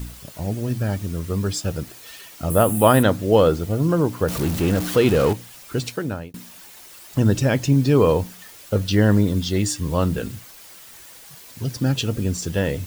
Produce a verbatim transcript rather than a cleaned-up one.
all the way back in November seventh. Now that lineup was, if I remember correctly, Dana Plato, Christopher Knight, and the tag team duo of Jeremy and Jason London. Let's match it up against today.